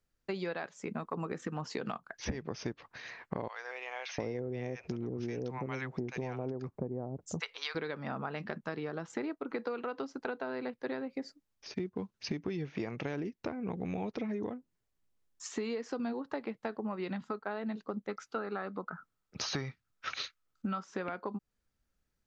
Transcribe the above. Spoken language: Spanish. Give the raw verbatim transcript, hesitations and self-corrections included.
de llorar, sino como que se emocionó, ¿cachai? Sí, pues sí, pues. Oh, deberían haber seguido Obvio, sí, viéndolo, pues, sí, a tu mamá le obviamente, sí, tu gustaría mamá le harto. gustaría Sí, harto. yo creo que a mi mamá le encantaría la serie porque todo el rato se trata de la historia de Jesús. Sí, pues, sí, pues, y es bien realista, no como otras igual. Sí, eso me gusta que está como bien enfocada en el contexto de la época. Sí, No se va como